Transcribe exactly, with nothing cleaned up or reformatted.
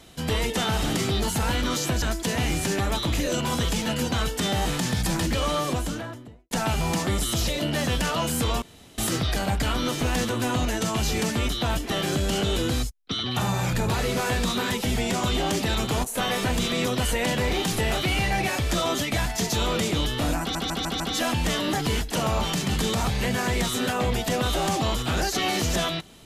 データみんな才能捨てちゃっていずれは呼吸もできなくなって大量忘れてたのいつ死んで出直そうすっからかんのプライドが俺の足を引っ張ってるああ変わり映えのない日々を酔いで残された日々を惰性で生きてビール学校時が地上に酔っ払っちゃってんだきっと報われない奴らを見てはどうも安心しちゃって